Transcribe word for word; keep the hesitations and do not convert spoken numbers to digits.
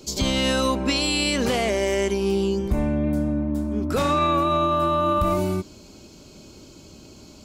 Still be letting go.